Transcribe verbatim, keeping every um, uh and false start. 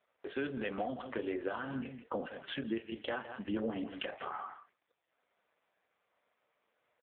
L'étude démontre que les algues constituent d'efficaces bioindicateurs.